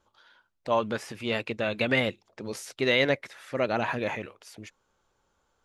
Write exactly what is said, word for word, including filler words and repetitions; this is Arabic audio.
تقعد بس فيها كده جمال، تبص كده عينك تتفرج على حاجة حلوة بس مش